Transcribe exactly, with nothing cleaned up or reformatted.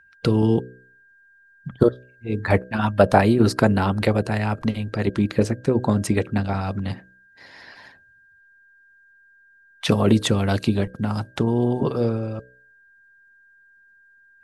तो जो ये घटना आप बताई उसका नाम क्या बताया आपने, एक बार रिपीट कर सकते हो, कौन सी घटना कहा आपने? चौड़ी चौड़ा की घटना तो